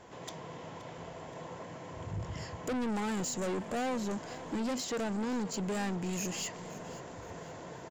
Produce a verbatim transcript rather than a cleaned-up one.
Понимаю свою паузу, но я все равно на тебя обижусь.